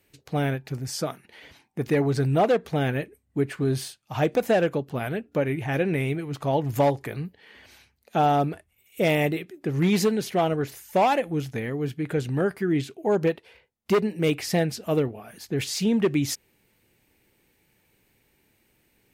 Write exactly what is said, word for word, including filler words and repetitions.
planet to the sun. That there was another planet, which was a hypothetical planet, but it had a name. It was called Vulcan. Um, and it, the reason astronomers thought it was there was because Mercury's orbit didn't make sense otherwise. There seemed to be